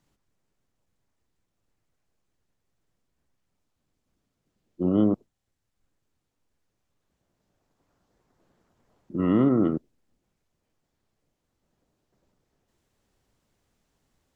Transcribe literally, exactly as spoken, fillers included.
Hum, hum.